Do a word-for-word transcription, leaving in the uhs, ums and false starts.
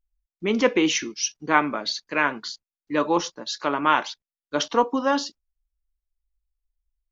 Menja peixos, gambes, crancs, llagostes, calamars, gastròpodes i algues.